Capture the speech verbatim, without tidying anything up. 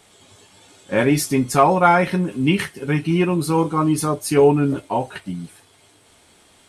Er ist in zahlreichen Nichtregierungsorganisationen aktiv.